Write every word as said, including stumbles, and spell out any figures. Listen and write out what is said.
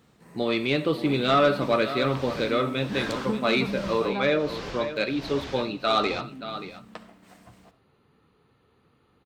Movimientos similares aparecieron posteriormente en otros países europeos fronterizos con Italia.